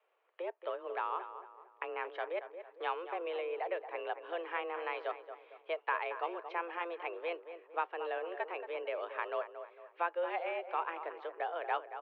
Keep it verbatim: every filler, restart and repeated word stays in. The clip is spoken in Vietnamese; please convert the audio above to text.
Tiếp tối hôm đó, anh Nam cho biết nhóm Family đã được thành lập hơn hai năm nay rồi. Hiện tại có một trăm hai mươi thành viên và phần lớn các thành viên đều ở Hà Nội. Và cứ hễ có ai cần giúp đỡ ở đâu,